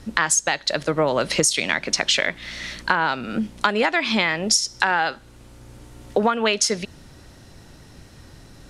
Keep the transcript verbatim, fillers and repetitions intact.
aspect of the role of history in architecture. Um, on the other hand, uh, one way to view